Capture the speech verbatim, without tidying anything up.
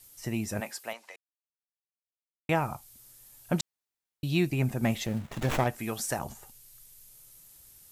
to these unexplained things. They are. I'm just giving you the information to decide for yourself.